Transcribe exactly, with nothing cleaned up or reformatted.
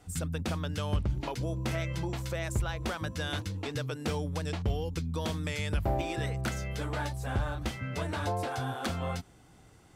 something coming on. My wolf pack move fast like Ramadan. You never know when it all be gone, man. I feel it. The right time, when I time.